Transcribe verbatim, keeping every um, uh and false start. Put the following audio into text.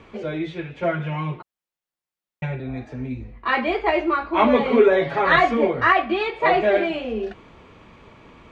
So you should have charged your own handing it to me. I did taste my Kool-Aid. I'm a Kool-Aid connoisseur. I did, I did taste okay. it.